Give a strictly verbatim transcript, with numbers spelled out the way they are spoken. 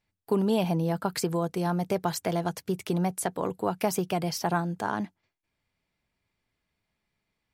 kun mieheni ja kaksivuotiaamme tepastelevat pitkin metsäpolkua käsi kädessä rantaan.